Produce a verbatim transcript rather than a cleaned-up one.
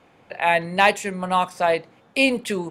and nitrogen monoxide into